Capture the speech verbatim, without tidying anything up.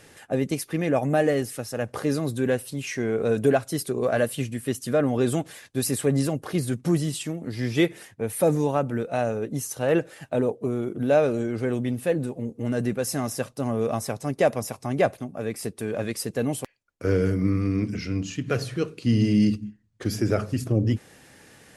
avaient exprimé leur malaise face à la présence de l'affiche, euh, de l'artiste à l'affiche du festival en raison de ses soi-disant prises de position jugées euh, favorables à euh, Israël. Alors euh, là, euh, Joël Rubinfeld, on, on a dépassé un certain, euh, un certain cap, un certain gap, non, avec cette, euh, avec cette annonce. Euh, je ne suis pas sûr qu'il, que ces artistes ont dit